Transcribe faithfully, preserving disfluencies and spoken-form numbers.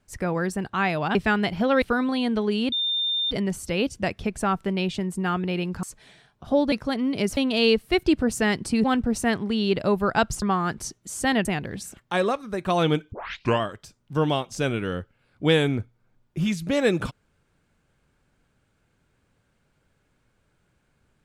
goers in Iowa. They found that Hillary firmly in the lead in the state that kicks off the nation's nominating contest. Hillary Clinton is having a fifty percent to one percent lead over upstate Vermont Senator Sanders. I love that they call him an upstart Vermont senator when he's been in